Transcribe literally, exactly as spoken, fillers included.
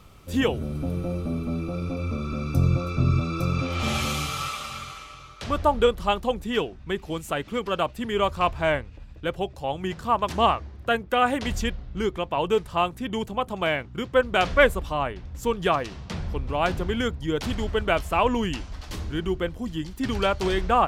เที่ยวเมื่อต้องเดินทางท่องเที่ยวไม่ควรใส่เครื่องประดับที่มีราคาแพงและพกของมีค่ามากๆแต่งกายให้มิดชิดเลือกกระเป๋าเดินทางที่ดูธรรมะทแมงหรือเป็นแบบเป้สะพายส่วนใหญ่คนร้ายจะไม่เลือกเหยื่อที่ดูเป็นแบบสาวลุยหรือดูเป็นผู้หญิงที่ดูแลตัวเองได้